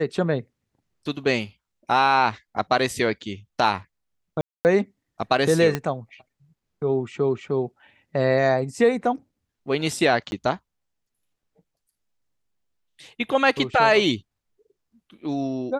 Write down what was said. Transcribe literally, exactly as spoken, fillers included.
Ei, te chamei. Tudo bem. Ah, apareceu aqui. Tá, Oi? Beleza, apareceu. então. Show, show, show. É, inicia aí, então. Vou iniciar aqui, tá? E como é que Show, tá show. aí o,